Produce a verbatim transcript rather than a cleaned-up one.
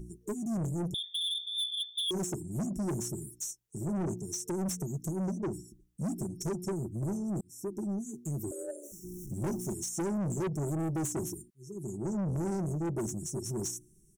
eighty-nine different U P S rates. And with the Stamps.com mobile app, you can take care of mailing and shipping right everywhere. Make the same no-brainer decision as over one million other businesses with